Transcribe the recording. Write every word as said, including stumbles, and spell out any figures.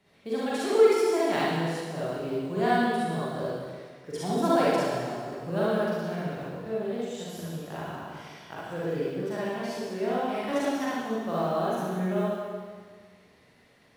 정말 최고의 칭찬이 아닌가 싶어요. 이 고향이 주는 어떤 그 정서가 있잖아요. 그 고향 같은 사람이라고 표현을 해주셨습니다. 앞으로도 예쁜 사랑 하시고요. 백화점 상품권 선물로